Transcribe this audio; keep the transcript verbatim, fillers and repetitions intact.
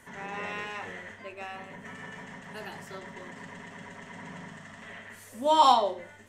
Eh, raga. Vabbè, sono un po'. Wow!